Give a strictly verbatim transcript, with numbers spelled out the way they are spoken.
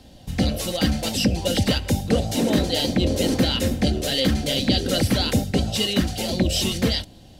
Танцевать под шум дождя, грохни молния, не беда. Это летняя гроза, вечеринки лучше нет.